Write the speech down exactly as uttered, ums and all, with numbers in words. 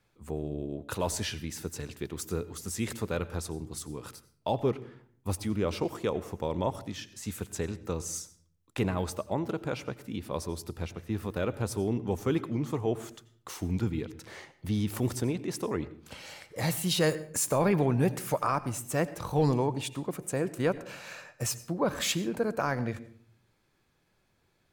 wo klassischerweise erzählt wird, aus der, aus der Sicht von der Person, die sucht. Aber was Julia Schoch ja offenbar macht, ist, sie erzählt das genau aus der anderen Perspektive, also aus der Perspektive von der Person, die völlig unverhofft gefunden wird. Wie funktioniert die Story? Es ist eine Story, die nicht von A bis Z chronologisch durcherzählt wird. Ein Buch schildert eigentlich